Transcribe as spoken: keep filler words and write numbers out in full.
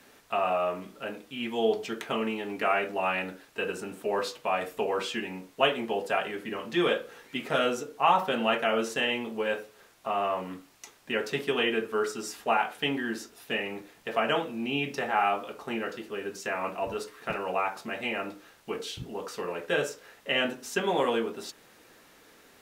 um, an evil draconian guideline that is enforced by Thor shooting lightning bolts at you if you don't do it. Because often, like I was saying with um, the articulated versus flat fingers thing, if I don't need to have a clean articulated sound, I'll just kind of relax my hand, which looks sort of like this. And similarly with the